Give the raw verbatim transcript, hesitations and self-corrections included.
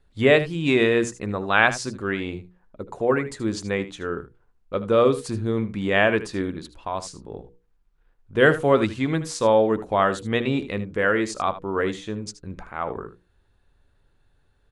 Yet he is, in the last degree, according to his nature, of those to whom beatitude is possible. Therefore, the human soul requires many and various operations and power.